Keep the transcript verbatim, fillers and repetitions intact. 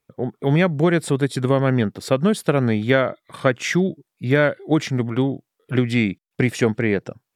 У, у меня борются вот эти два момента. С одной стороны, я хочу, я очень люблю людей при всем при этом.